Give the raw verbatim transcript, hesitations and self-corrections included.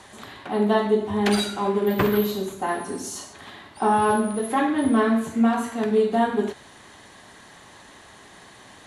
and that depends on the regulation status. Um, the fragment mask, mask can be done with